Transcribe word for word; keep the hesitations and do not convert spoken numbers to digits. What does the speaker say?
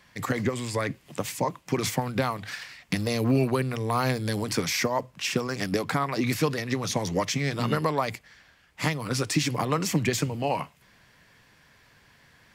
And Craig Joseph was like, what the fuck? Put his phone down. And then we were waiting in line and then went to the shop, chilling. And they were kind of like, you can feel the energy when someone's watching it. And mm-hmm. I remember like, hang on, this is a teacher. I learned this from Jason Momoa.